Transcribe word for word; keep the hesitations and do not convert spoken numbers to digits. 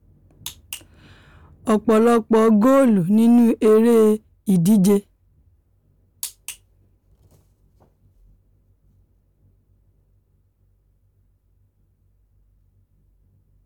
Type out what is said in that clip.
Ọ̀pọ̀lọpọ̀ góòlù nínú eré ìdíje.